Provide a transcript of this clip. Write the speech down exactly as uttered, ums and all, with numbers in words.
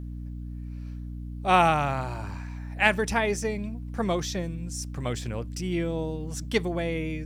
Uh, advertising, promotions, promotional deals, giveaways,